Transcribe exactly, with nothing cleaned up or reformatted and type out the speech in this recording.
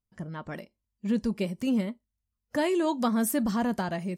करना पड़े। ऋतु कहती हैं, कई लोग वहां से भारत आ रहे